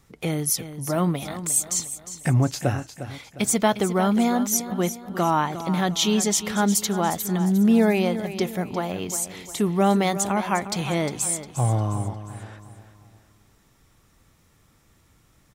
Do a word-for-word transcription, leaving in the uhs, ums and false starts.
is romanced. And what's that? It's about the romance with God and how Jesus comes to us in a myriad of different ways to romance our heart to his. Oh.